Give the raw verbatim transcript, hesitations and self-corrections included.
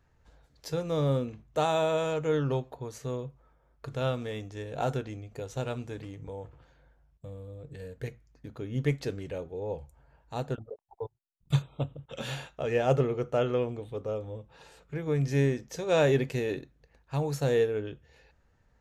저는 딸을 놓고서 그 다음에 이제 아들이니까 사람들이 뭐 어, 예, 백, 그 이백 점이라고 아들 놓고 아, 예, 아들 놓고 딸 놓은 것보다 뭐 그리고 이제 제가 이렇게 한국 사회를